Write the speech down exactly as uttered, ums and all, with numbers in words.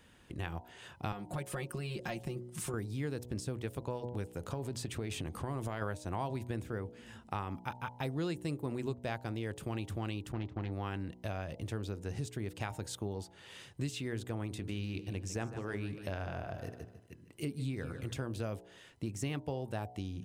now. Um, quite frankly, I think for a year that's been so difficult with the COVID situation and coronavirus and all we've been through, um, I, I really think when we look back on the year twenty twenty, twenty twenty-one, uh, in terms of the history of Catholic schools, this year is going to be an exemplary uh, year in terms of the example that the